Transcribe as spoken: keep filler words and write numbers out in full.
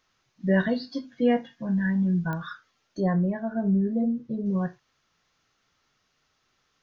Berichtet wird von einem Bach, der mehrere Mühlen im Nord